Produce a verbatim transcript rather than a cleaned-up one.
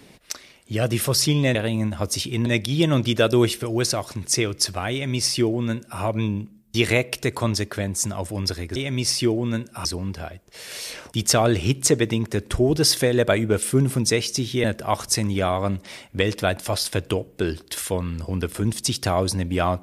Ja, die fossilen Ernährungen hat sich Energien und die dadurch verursachten C O zwei Emissionen haben direkte Konsequenzen auf unsere Emissionen und Gesundheit. Die Zahl hitzebedingter Todesfälle bei über fünfundsechzig, achtzehn Jahren weltweit fast verdoppelt von hundertfünfzigtausend im Jahr